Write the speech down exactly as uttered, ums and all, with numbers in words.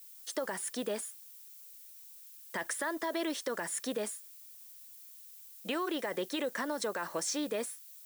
人が好きです。たくさん食べる人が好きです。料理ができる彼女が欲しいです。